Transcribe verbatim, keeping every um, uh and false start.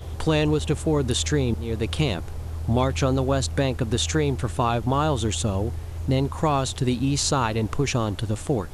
Plan was to ford the stream near the camp, march on the west bank of the stream for five miles or so, then cross to the east side and push on to the fort.